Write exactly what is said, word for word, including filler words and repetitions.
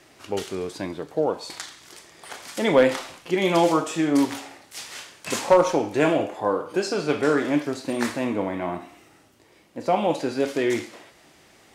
both of those things are porous. Anyway, getting over to the partial demo part, this is a very interesting thing going on. It's almost as if they